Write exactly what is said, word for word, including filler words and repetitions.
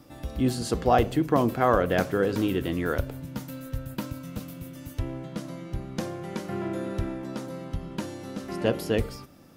Use the supplied two-prong power adapter as needed in Europe. Step six.